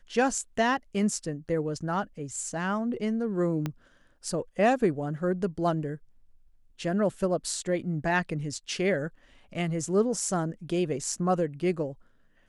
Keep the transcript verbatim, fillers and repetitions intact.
Just that instant there was not a sound in the room, so everyone heard the blunder. General Phillips straightened back in his chair, and his little son gave a smothered giggle.